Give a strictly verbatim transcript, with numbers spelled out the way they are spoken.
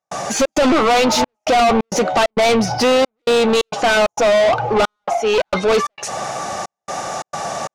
System arranged scale music by names do, re, mi, fa, sol, la, si, a voice X.